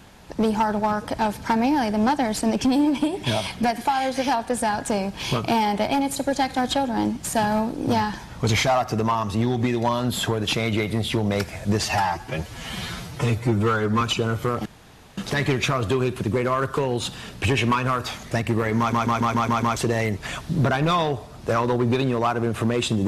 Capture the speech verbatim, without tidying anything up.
the hard work of primarily the mothers in the community, yeah. but the fathers have helped us out too, well, and and it's to protect our children. So yeah. It was a shout out to the moms. You will be the ones who are the change agents. You will make this happen. Thank you very much, Jennifer. Thank you to Charles Duhigg for the great articles. Patricia Meinhardt, thank you very much my, my, my, my, my, my today. And, but I know that although we've given you a lot of information today,